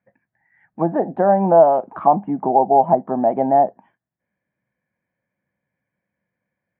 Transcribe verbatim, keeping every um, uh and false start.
Was it during the CompuGlobal HyperMegaNet?